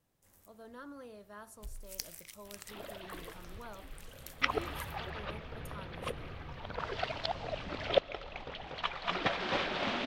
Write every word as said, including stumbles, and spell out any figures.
Although nominally a vassal state of the Polish Lithuanian Commonwealth, it operated autonomously.